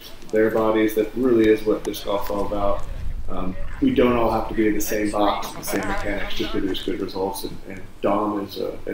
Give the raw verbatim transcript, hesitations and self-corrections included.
their bodies. That really is what disc golf's all about. Um, we don't all have to be in the same box, the same mechanics, just to produce good results. And, and Dom is a